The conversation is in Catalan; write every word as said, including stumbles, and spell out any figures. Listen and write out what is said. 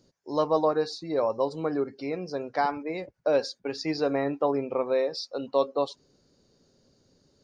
La valoració dels mallorquins, en canvi, és precisament a l'inrevés en tots dos.